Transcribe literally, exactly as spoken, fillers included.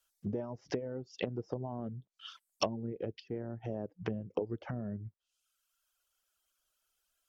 Downstairs in the salon, only a chair had been overturned.